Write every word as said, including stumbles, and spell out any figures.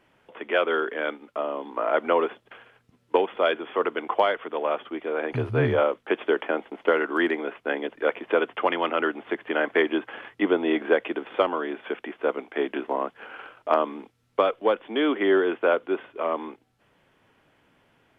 together, and um, I've noticed both sides have sort of been quiet for the last week, I think, mm-hmm. as they uh, pitched their tents and started reading this thing. It's, like you said, it's two thousand one hundred sixty-nine pages. Even the executive summary is fifty-seven pages long. Um, but what's new here is that this um,